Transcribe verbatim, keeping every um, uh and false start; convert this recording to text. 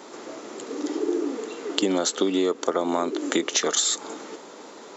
киностудия paramount pictures